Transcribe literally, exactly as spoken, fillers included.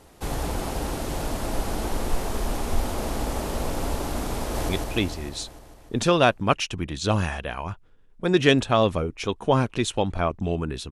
It pleases, until that much-to-be-desired hour, when the Gentile vote shall quietly swamp out Mormonism.